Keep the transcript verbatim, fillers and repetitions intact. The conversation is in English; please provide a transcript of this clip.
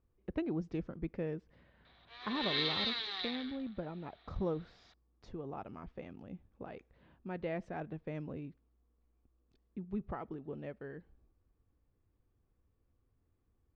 I think it was different because I have a lot of family, but I'm not close to a lot of my family. Like my dad's side of the family, we probably will never